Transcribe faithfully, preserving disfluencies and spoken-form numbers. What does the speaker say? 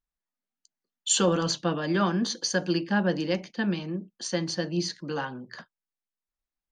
Sobre els pavellons s'aplicava directament sense disc blanc.